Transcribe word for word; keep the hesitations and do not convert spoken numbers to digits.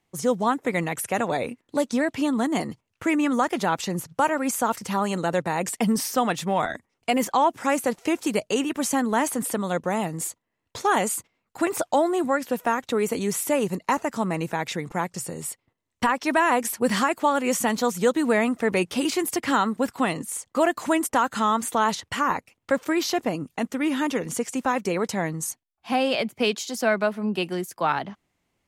you'll want for your next getaway, like European linen, premium luggage options, buttery soft Italian leather bags, and so much more. And is all priced at fifty to eighty percent less than similar brands. Plus, Quince only works with factories that use safe and ethical manufacturing practices. Pack your bags with high-quality essentials you'll be wearing for vacations to come with Quince. Go to quince.com slash pack for free shipping and three sixty-five day returns. Hey, it's Paige DeSorbo from Giggly Squad.